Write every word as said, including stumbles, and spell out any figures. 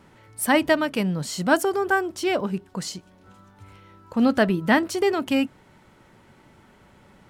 埼玉県の芝園団地へお引っ越し。この度団地での経験